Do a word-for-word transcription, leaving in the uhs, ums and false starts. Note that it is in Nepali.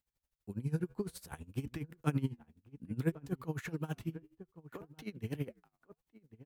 उनीहरूको साङ्गीतिक अनि नृत्य कौशलमाथि कति धेरै